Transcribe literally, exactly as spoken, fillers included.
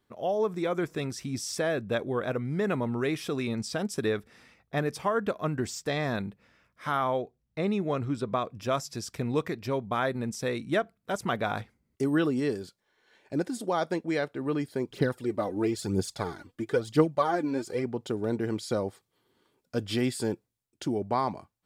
all of the other things he's said that were at a minimum racially insensitive. And it's hard to understand how anyone who's about justice can look at Joe Biden and say, yep, that's my guy. It really is. And this is why I think we have to really think carefully about race in this time, because Joe Biden is able to render himself adjacent to Obama.